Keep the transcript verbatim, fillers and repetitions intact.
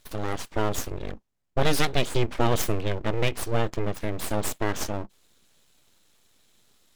the most pros from you? What is it that he pulls from you that makes working with him so special?